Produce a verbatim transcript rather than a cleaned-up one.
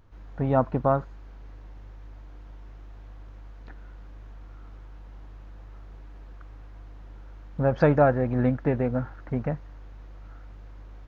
तो ये आपके पास वेबसाइट आ जाएगी, लिंक दे देगा, ठीक है।